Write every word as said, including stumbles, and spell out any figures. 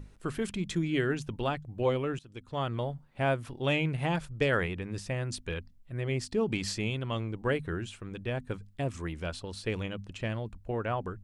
For fifty-two years, the black boilers of the Clonmel have lain half buried in the sandspit, and they may still be seen among the breakers from the deck of every vessel sailing up the channel to Port Albert.